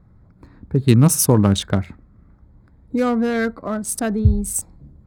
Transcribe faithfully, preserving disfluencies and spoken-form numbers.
Peki nasıl sorular çıkar? Your work or studies.